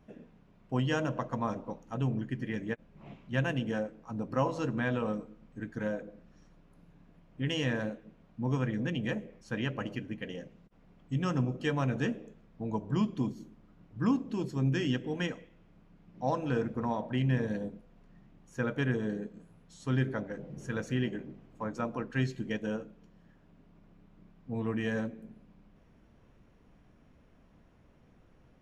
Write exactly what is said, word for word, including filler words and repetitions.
பொய்யான பக்கமாக இருக்கும். அது உங்களுக்கு தெரியாது. ஏன்னா நீங்கள் அந்த ப்ரௌசர் மேலே இருக்கிற இணைய முகவரி வந்து நீங்கள் சரியாக படிக்கிறது கிடையாது. இன்னொன்று முக்கியமானது உங்கள் ப்ளூடூத். ப்ளூடூத் வந்து எப்போவுமே ஆனில் இருக்கணும் அப்படின்னு சில பேர் சொல்லியிருக்காங்க. சில செயலிகள், ஃபார் எக்ஸாம்பிள் ட்ரேஸ் டுகெதர், உங்களுடைய